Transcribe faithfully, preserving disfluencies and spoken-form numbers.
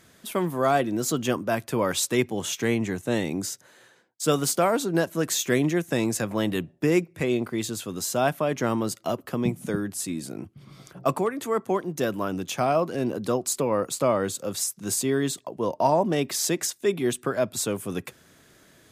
It's from Variety, and this will jump back to our staple Stranger Things. So the stars of Netflix Stranger Things have landed big pay increases for the sci-fi drama's upcoming third season. According to a report in Deadline, the child and adult star- stars of the series will all make six figures per episode for the